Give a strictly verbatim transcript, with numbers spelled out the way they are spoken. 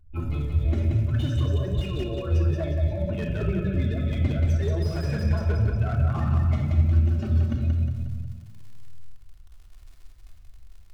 Just to let you know today at w w w dot sales dash profit dot com.